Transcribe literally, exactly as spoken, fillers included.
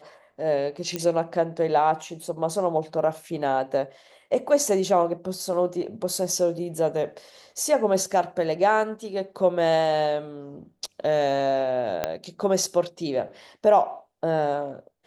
ehm, che ci sono accanto ai lacci, insomma sono molto raffinate. E queste diciamo che possono, uti- possono essere utilizzate sia come scarpe eleganti che come, mm, eh, che come sportive. Però eh,